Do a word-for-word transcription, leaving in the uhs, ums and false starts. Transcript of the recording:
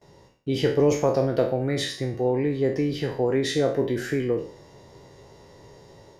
Είχε πρόσφατα μετακομίσει στην πόλη γιατί είχε χωρίσει από τη φίλο του.